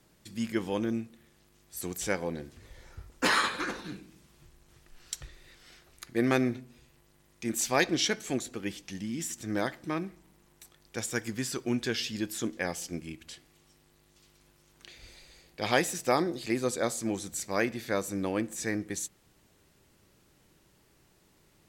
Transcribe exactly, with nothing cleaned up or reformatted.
wie gewonnen, so zerronnen. Wenn man den zweiten Schöpfungsbericht liest, merkt man, dass da gewisse Unterschiede zum ersten gibt. Da heißt es dann, ich lese aus erster Mose zwei, die Verse neunzehn bis